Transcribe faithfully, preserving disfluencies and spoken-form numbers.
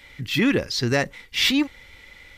Judah, so that she